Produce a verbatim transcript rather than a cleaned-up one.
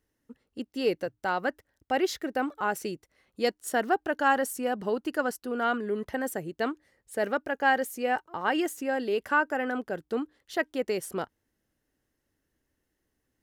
इत्येतत् तावत् परिष्कृतम् आसीत् यत् सर्वप्रकारस्य भौतिकवस्तूनां लुण्ठनसहितं सर्वप्रकारस्य आयस्य लेखाकरणं कर्तुं शक्यते स्म।